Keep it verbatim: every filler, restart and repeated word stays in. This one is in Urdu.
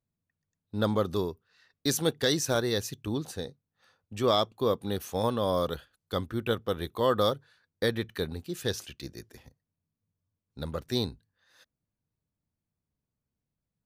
نمبر دو، اس میں کئی سارے ایسے ٹولز ہیں جو آپ کو اپنے فون اور کمپیوٹر پر ریکارڈ اور ایڈٹ کرنے کی فیسلٹی دیتے ہیں۔ نمبر تین،